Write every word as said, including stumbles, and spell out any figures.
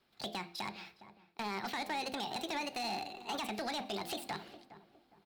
klicka, kör. Uh, och förut var det lite mer, jag tyckte det var lite, en ganska dålig uppbyggnad sist då.